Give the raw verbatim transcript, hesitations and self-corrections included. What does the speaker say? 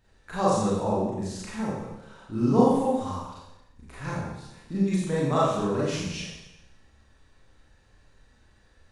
Cousin of old Missus Carroll, love of heart, the Carrolls didn't used to make much of a relationship.